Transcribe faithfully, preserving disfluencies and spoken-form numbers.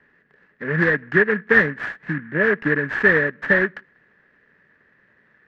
And when he had given thanks, he broke it and said, "Take